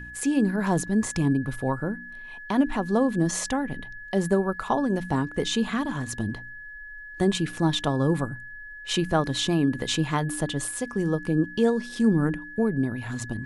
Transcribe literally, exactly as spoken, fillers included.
Seeing her husband standing before her, Anna Pavlovna started, as though recalling the fact that she had a husband. Then she flushed all over. She felt ashamed that she had such a sickly-looking, ill-humored, ordinary husband.